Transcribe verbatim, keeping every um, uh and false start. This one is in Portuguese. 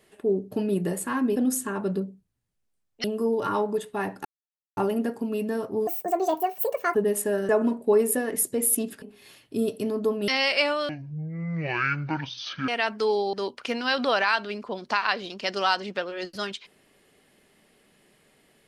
tipo, comida, sabe? No sábado. Domingo, algo, tipo, ah, além da comida, os, os objetos, eu sinto falta dessa, de alguma coisa específica. E, e no domingo. É, eu não lembro se era do, do. Porque não é o Dourado em Contagem, que é do lado de Belo Horizonte.